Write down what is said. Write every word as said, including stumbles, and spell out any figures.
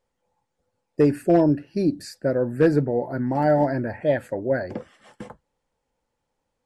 They formed heaps that are visible a mile and a half away.